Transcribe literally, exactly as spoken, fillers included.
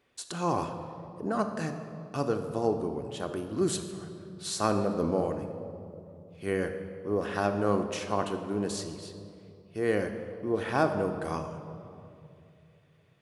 Star, not that other vulgar one, shall be Lucifer, son of the morning. Here we will have no chartered lunacies. Here we will have no God.